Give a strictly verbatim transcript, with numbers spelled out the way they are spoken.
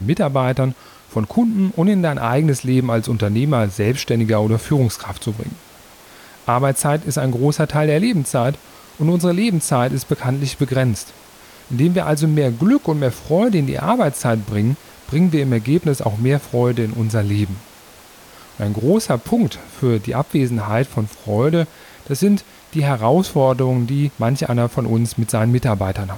Mitarbeitern, von Kunden und in dein eigenes Leben als Unternehmer, Selbstständiger oder Führungskraft zu bringen. Arbeitszeit ist ein großer Teil der Lebenszeit und unsere Lebenszeit ist bekanntlich begrenzt. Indem wir also mehr Glück und mehr Freude in die Arbeitszeit bringen, bringen wir im Ergebnis auch mehr Freude in unser Leben. Und ein großer Punkt für die Abwesenheit von Freude, das sind die Herausforderungen, die manch einer von uns mit seinen Mitarbeitern hat.